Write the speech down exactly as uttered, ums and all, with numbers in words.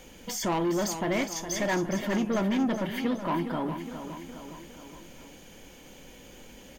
El sòl i les parets seran preferiblement de perfil còncau.